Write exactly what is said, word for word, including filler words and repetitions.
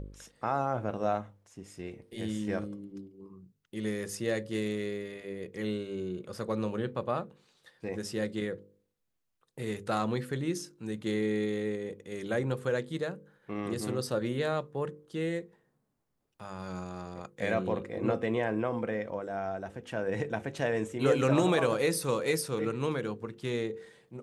Ah, es verdad. Sí, sí, es cierto. Y, y le decía que él, o sea, cuando murió el papá, Sí. decía que eh, estaba muy feliz de que eh, Light no fuera Kira, y eso lo Ujú. sabía porque ah, Era el, porque no uno, tenía el nombre o la, la fecha de, la fecha de lo- los vencimiento, ¿no? números, eso, eso, los númesí. números, porque